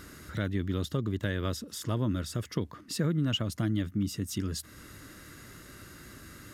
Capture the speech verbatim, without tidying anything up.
Радіо Білосток вітає вас Славомир Савчук. Сьогодні наша остання в місяці листопад.